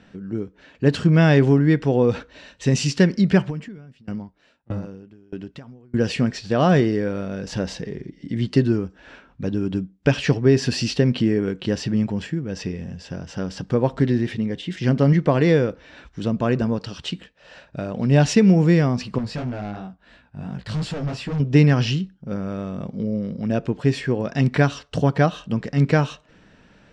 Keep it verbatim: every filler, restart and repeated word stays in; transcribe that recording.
le, l'être humain a évolué pour... Euh, c'est un système hyper pointu, hein, finalement, euh, de, de thermorégulation, et cetera. Et euh, ça, c'est éviter de, bah, de, de perturber ce système qui est, qui est assez bien conçu. Bah, c'est, ça, ça, ça peut avoir que des effets négatifs. J'ai entendu parler, euh, vous en parlez dans votre article, euh, on est assez mauvais en ce qui concerne la... Euh, transformation d'énergie, euh, on, on est à peu près sur un quart, trois quarts, donc un quart